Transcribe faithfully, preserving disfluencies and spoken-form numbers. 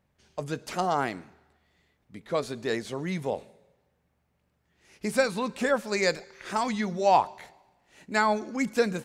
of the time, because the days are evil. He says, look carefully at how you walk. Now, we tend to